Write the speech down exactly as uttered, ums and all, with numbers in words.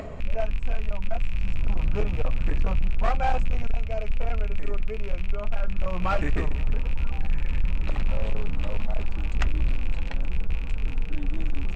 You gotta tell your messages through a video. So if you bum ass niggas ain't got a camera to do a video, you don't have no mic. No, no mic.